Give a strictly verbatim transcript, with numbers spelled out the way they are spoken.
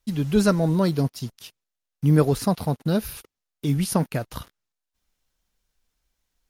de deux amendements identiques, numéros cent trente-neuf et huit cent quatre.